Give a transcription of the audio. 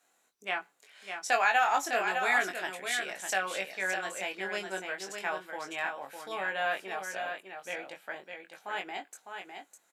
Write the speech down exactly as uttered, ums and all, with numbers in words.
Yeah. Yeah. So I don't also so don't know where in the country she is. So if you're in, let's say, New England versus California or Florida, you know, so you know, very different, very different climate. Climate.